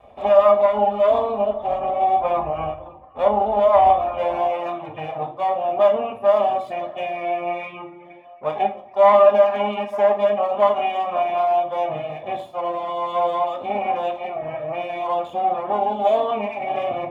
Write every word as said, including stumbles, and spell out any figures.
طاب الله قلوبهم والله لا يهدي القوم الفاسقين. وإذ قال عيسى ابن مريم يا بني إسرائيل إني رسول الله إليكم